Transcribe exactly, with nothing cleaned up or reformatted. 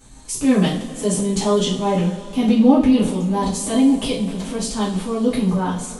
Experiment, says an intelligent writer, can be more beautiful than that of setting a kitten for the first time before a looking glass.